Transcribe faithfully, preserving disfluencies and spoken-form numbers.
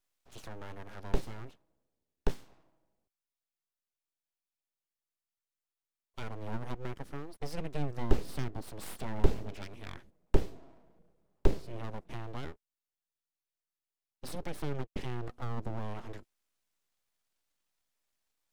Just a reminder of how those sound. Out on the overhead microphones, this is going to give the sample some stereo imaging here. See how they're panned out? This is what they find with pan all the way under.